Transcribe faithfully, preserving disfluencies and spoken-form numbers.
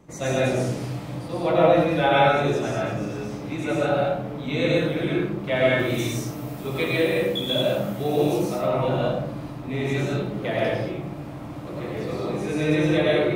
silences. So what are these dynamic silences? These are the air-filled cavities located in the bones around the nasal cavity. Okay, so this is nasal cavity.